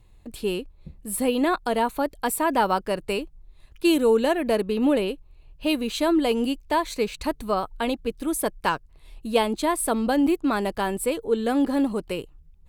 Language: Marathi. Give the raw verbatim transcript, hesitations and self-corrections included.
मध्ये झैना अराफत असा दावा करते की रोलर डर्बीमुळे हे विषमलैंगिकता श्रेष्ठत्व आणि पितृसत्ताक यांच्या संबंधित मानकांचे उल्लंघन होते.